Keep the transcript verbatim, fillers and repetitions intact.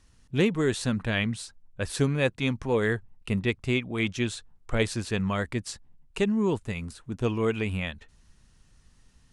Laborers sometimes, assuming that the employer can dictate wages, prices, and markets, can rule things with a lordly hand.